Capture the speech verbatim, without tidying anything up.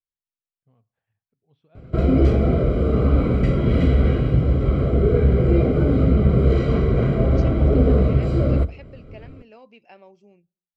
تمام. وسؤال عشان مهتمة بالقراية بحب الكلام اللي هو بيبقى موزون.